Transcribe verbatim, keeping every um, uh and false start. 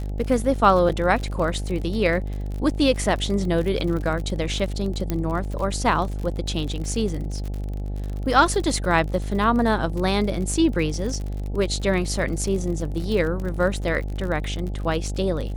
because they follow a direct course through the year, with the exceptions noted in regard to their shifting to the north or south with the changing seasons. We also described the phenomena of land and sea breezes, which during certain seasons of the year reverse their direction twice daily.